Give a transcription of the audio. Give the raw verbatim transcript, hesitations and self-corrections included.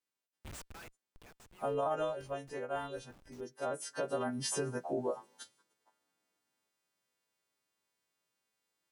Alhora es va integrar en les activitats catalanistes de Cuba.